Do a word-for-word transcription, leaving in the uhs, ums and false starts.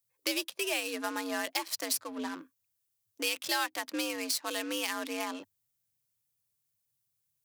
Det viktiga är ju vad man gör efter skolan. Det är klart att Meiwish håller med Auriel.